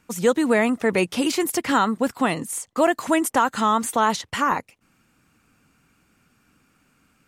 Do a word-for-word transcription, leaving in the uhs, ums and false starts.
you'll be wearing for vacations to come with Quince. Go to quince.com slash pack